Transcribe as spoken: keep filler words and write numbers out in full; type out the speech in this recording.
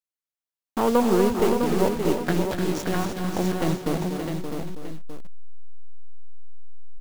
How long will it take to walk to An Chee Sia Ong Temple?